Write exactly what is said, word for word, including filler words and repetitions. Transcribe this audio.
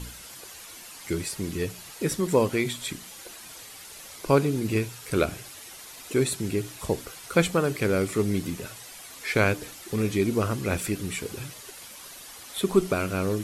جویس میگه اسم واقعیش چی؟ پالین میگه کلایو. جویس میگه خب کاش منم کلایو رو میدیدم. شاید اون و جری با هم رفیق میشدن. سکوت برقرار